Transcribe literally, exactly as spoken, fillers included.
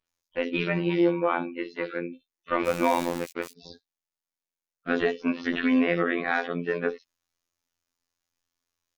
that even helium one is different from the normal liquids. The distance between neighboring atoms in the